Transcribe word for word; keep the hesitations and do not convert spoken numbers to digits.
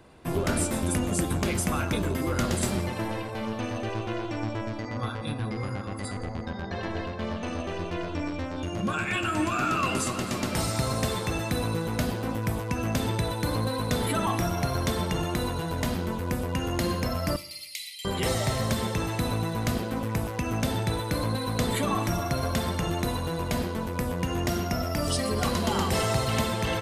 Bless, this music makes my inner world. My inner world. My inner world! Come on! Yeah!